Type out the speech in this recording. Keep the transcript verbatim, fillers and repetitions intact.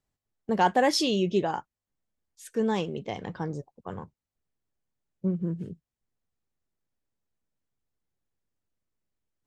なんか新しい雪が少ないみたいな感じなのかな。うんうんうん。